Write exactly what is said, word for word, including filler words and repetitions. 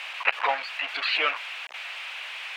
Constitución.